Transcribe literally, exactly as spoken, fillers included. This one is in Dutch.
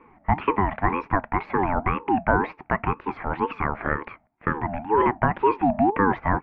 Het gebeurt wel eens dat personeel bij bpost pakketjes voor zichzelf houdt. Van de miljoenen pakjes die bpost had,